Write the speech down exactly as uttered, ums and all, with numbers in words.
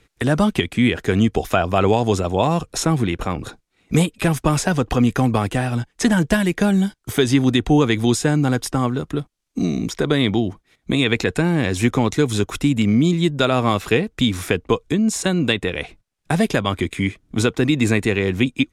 La Banque Q est reconnue pour faire valoir vos avoirs sans vous les prendre. Mais quand vous pensez à votre premier compte bancaire, tu sais, dans le temps à l'école, là, vous faisiez vos dépôts avec vos scènes dans la petite enveloppe. Là. Hum, c'était bien beau. Mais avec le temps, ce vieux compte-là vous a coûté des milliers de dollars en frais, puis vous ne faites pas une scène d'intérêt. Avec la Banque Q, vous obtenez des intérêts élevés et